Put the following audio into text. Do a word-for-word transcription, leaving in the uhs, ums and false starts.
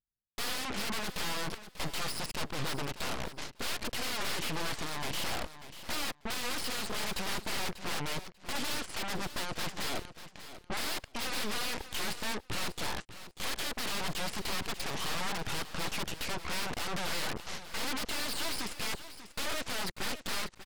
Heather McDonald and Justice Cooper Heather McDonald. Back to Trina Wright for listening on the show. My listeners wanted to reach out to me to hear some of the things I said. Like, you know, your Juicy podcast. Catch up on all the juicy topics from Hollywood and pop culture to true crime and beyond. And the Juicy Juicy stuff. Everything is great talk